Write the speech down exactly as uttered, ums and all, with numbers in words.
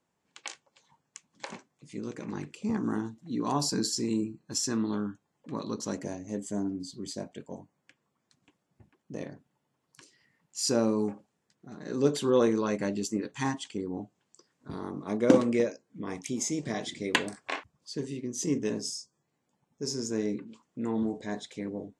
if you look at my camera, you also see a similar, what looks like a headphones receptacle there. So uh, it looks really like I just need a patch cable. Um, I go and get my P C patch cable. So if you can see this, this is a normal patch cable